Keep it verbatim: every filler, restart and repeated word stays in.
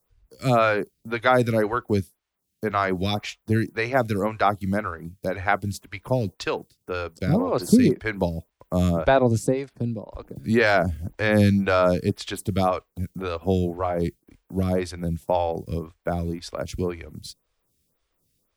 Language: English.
uh, the guy that I work with and I watched, they have their own documentary that happens to be called Tilt, the Battle oh, to sweet. Save Pinball. Uh, Battle to Save Pinball. Okay. Yeah, and uh, it's just about the whole rise, rise and then fall of Bally slash Williams.